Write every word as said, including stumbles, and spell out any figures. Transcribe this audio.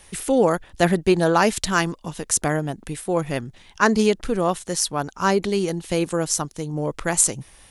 Before, there had been a lifetime of experiment before him, and he had put off this one idly in favour of something more pressing.